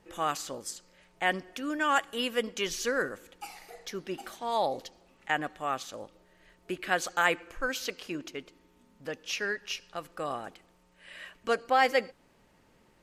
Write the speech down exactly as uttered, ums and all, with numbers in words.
apostles and do not even deserve to be called an apostle, because I persecuted the church of God. But by the